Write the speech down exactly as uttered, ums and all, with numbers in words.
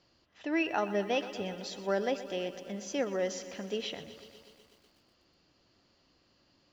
Three of the victims were listed in serious condition.